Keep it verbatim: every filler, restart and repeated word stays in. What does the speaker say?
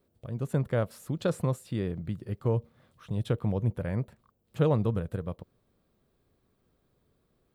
Pani docentka, v súčasnosti je byť eko už niečo ako modný trend, čo je len dobré, treba povedať.